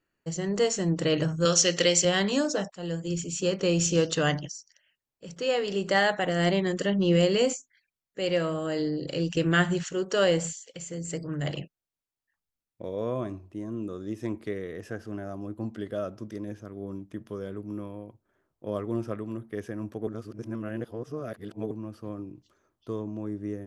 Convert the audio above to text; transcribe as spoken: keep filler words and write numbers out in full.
adolescentes entre los doce trece años hasta los diecisiete dieciocho años. Estoy habilitada para dar en otros niveles, pero el, el que más disfruto es, es el secundario. Oh, entiendo. Dicen que esa es una edad muy complicada. ¿Tú tienes algún tipo de alumno o algunos alumnos que sean un poco los de manera lejos, aquellos alumnos son todo muy bien